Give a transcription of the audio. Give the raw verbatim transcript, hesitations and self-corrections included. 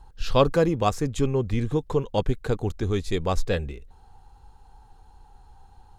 সরকারি বাসের জন্য দীর্ঘক্ষণ অপেক্ষা করতে হয়েছে বাসস্ট্যান্ডে